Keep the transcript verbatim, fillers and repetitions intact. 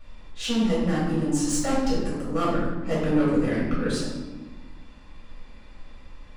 She had not even suspected that the lover had been over there in person.